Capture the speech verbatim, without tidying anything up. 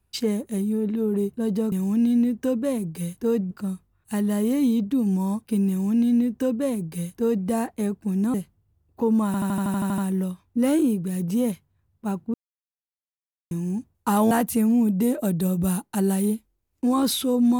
iṣẹ́ ẹ̀yin olóore lọ́jọ́ kìnìún nínú tó bẹ́ẹ̀ gẹ́ tó kan. Àlàyé yìí dùn mọ́ kìnìún nínú tó bẹ́ẹ̀ gẹ́ tó dá ẹkùn náà lẹ̀ kó máa lọ. Lẹ́yìn ìgbà díẹ̀, pàkúté kìnìún àwọn láti mú dé ọ̀dọ̀ ọba aláyé. Wọ́n so mọ́